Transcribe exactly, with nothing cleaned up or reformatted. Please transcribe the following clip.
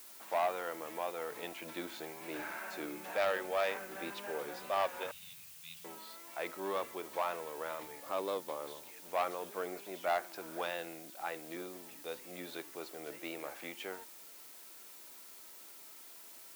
Father and my mother introducing me to Barry White, the Beach Boys, Bob Dylan, Beatles. I grew up with vinyl around me. I love vinyl. Vinyl brings me back to when I knew that music was going to be my future.